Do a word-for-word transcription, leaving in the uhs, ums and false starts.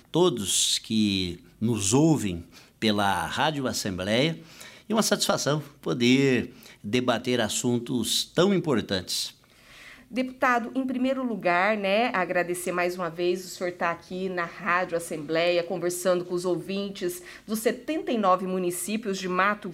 todos que nos ouvem pela Rádio Assembleia. E uma satisfação poder debater assuntos tão importantes. Deputado, em primeiro lugar, né, agradecer mais uma vez o senhor estar aqui na Rádio Assembleia, conversando com os ouvintes dos setenta e nove municípios de Mato